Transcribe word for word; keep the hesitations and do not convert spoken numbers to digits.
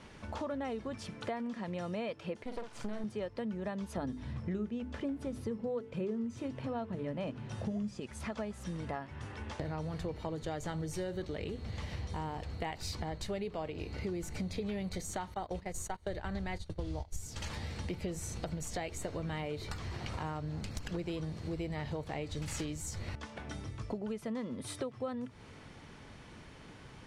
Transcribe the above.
코로나십구 집단 감염의 대표적 진원지였던 유람선 루비 프린세스호 대응 실패와 관련해 공식 사과했습니다. And I want to apologise unreservedly uh, that uh, to anybody who is continuing to suffer or has suffered unimaginable loss because of mistakes that were made um, within within our health agencies. 고국에서는 수도권